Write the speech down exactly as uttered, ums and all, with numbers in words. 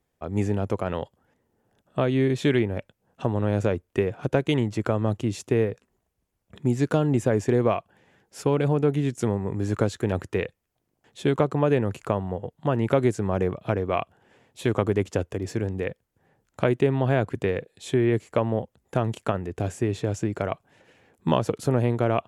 水菜とかのああいう種類の葉物野菜って畑に直巻きして水管理さえすればそれほど技術も難しくなくて、収穫までの期間もまあにかげつもあればあれば収穫できちゃったりするんで、回転も早くて収益化も短期間で達成しやすいから、まあ そ, その辺から